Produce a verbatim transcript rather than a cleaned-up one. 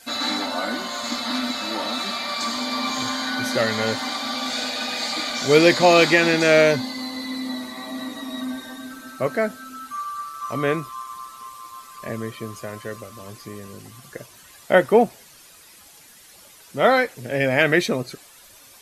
One. One. He's starting to... What do they call it again in... Uh... Okay. I'm in. Animation soundtrack by Banksy. And then... Okay. Alright, cool. Alright. Hey, the animation looks